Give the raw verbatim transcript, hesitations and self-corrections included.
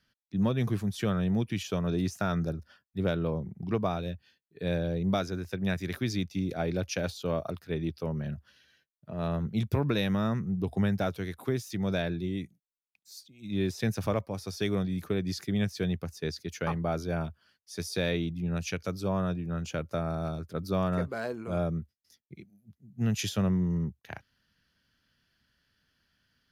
il modo in cui funzionano i mutui, ci sono degli standard a livello globale, eh, in base a determinati requisiti hai l'accesso al credito o meno. Um, il problema documentato è che questi modelli, senza farlo apposta, seguono di quelle discriminazioni pazzesche, cioè ah. in base a se sei di una certa zona, di una certa altra zona. Che bello. Um, non ci sono